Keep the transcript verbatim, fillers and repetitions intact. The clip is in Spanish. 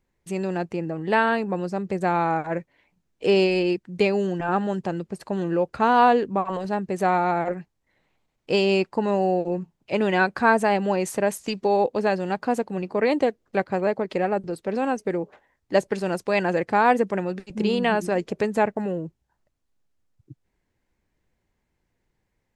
haciendo una tienda online, vamos a empezar eh, de una montando pues como un local, vamos a empezar eh, como en una casa de muestras tipo, o sea, es una casa común y corriente, la casa de cualquiera de las dos personas, pero las personas pueden acercarse, ponemos vitrinas, Ujú. hay que pensar como